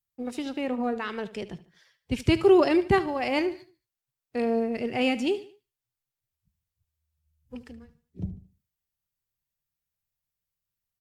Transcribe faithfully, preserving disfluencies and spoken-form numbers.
مفيش غيره هو اللي عمل كده. تفتكروا امتى هو قال آه الآية دي؟ ممكن